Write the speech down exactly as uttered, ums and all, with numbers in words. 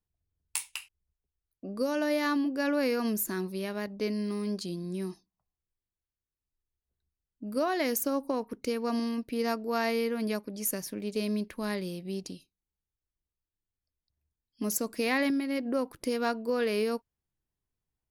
Ggoolo ya Mugalu ey'omusanvu yabadde nnungi nnyo. Ggoolo esooka okuteebwa mu mupiira gwa leero nja kugisasulira emitwalo ebiri. Musoke yalemereddwa okuteeba ggoolo eyo